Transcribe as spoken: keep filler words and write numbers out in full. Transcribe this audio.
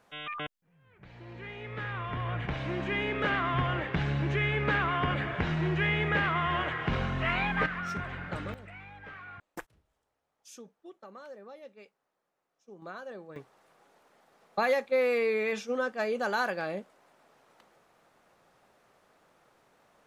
Su puta madre, vaya que... Su madre, güey. Vaya que es una caída larga, ¿eh?